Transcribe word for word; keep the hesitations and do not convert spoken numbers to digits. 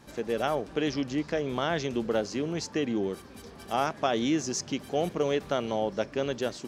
federal prejudica a imagem do Brasil no exterior. Há países que compram etanol da cana-de-açúcar